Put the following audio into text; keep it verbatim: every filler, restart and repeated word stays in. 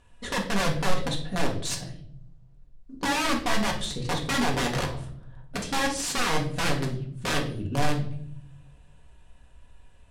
What his parents say. They are perhaps it is very well off, but he has so very, very lonely.